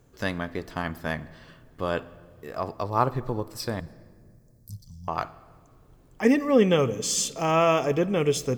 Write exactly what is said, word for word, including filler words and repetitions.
thing might be a time thing, but a, a lot of people look the same. A lot. I didn't really notice. Uh, I did notice that